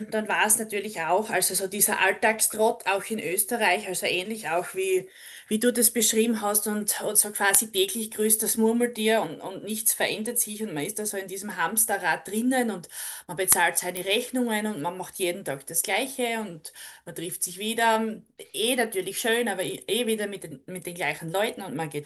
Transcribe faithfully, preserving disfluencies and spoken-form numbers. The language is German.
dann war es natürlich auch, also so dieser Alltagstrott auch in Österreich, also ähnlich auch wie, wie du das beschrieben hast und, und so quasi täglich grüßt das Murmeltier und, und nichts verändert sich und man ist da so in diesem Hamsterrad drinnen und man bezahlt seine Rechnungen und man macht jeden Tag das Gleiche und man trifft sich wieder, eh natürlich schön, aber eh wieder mit den, mit den gleichen Leuten und man geht